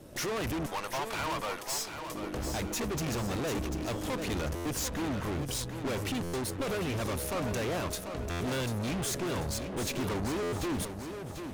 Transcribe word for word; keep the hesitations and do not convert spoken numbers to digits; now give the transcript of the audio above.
Drive in one of our powerboats. Activities on the lake are popular with school groups, where pupils not only have a fun day out, but learn new skills which give a real boost